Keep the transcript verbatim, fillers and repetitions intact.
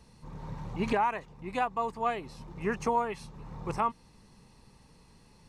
You got it. You got both ways. Your choice with how